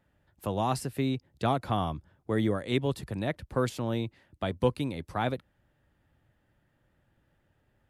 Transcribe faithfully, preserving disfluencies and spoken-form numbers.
philosophy dot com, where you are able to connect personally by booking a private